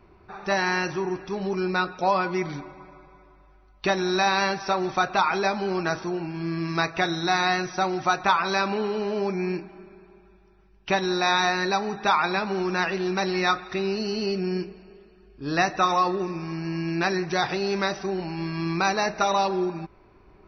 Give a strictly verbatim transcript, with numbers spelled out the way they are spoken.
حتى زرتم المقابر كلا سوف تعلمون ثم كلا سوف تعلمون كلا لو تعلمون علم اليقين لترون الجحيم ثم لترون